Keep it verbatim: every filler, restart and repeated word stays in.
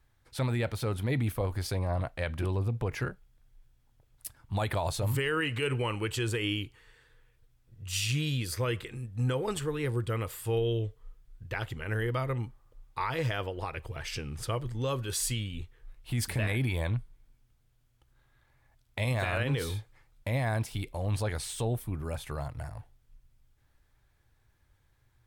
Some of the episodes may be focusing on Abdullah the Butcher, Mike Awesome. Very good one, which is a, geez, like no one's really ever done a full documentary about him. I have a lot of questions, so I would love to see. He's Canadian. That. And, that I knew. And he owns like a soul food restaurant now.